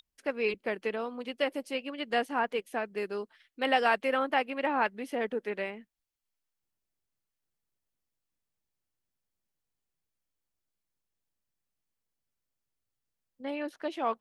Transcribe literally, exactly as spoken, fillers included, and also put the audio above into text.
इसका वेट करते रहो। मुझे तो ऐसा चाहिए कि मुझे दस हाथ एक साथ दे दो, मैं लगाते रहूं ताकि मेरा हाथ भी सेट होते रहे। नहीं, उसका शौक